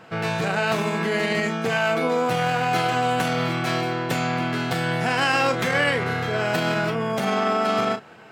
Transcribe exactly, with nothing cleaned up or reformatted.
How great thou art. How great thou art.